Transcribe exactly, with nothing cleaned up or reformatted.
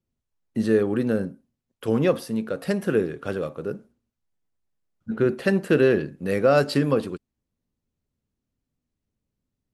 이제 우리는 돈이 없으니까 텐트를 가져갔거든. 그 텐트를 내가 짊어지고